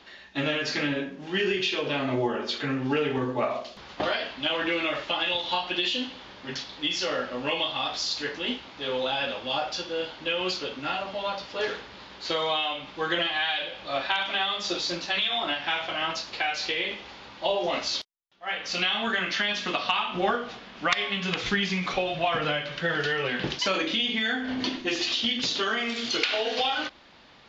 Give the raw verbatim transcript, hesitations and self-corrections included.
And then it's going to really chill down the wort. It's going to really work well. Alright, now we're doing our final hop addition. We're, these are aroma hops strictly. They will add a lot to the nose, but not a whole lot to flavor. So um, we're going to add a half an ounce of Centennial and a half an ounce of Cascade all at once. Alright, so now we're going to transfer the hot wort right into the freezing cold water that I prepared earlier. So the key here is to keep stirring the cold water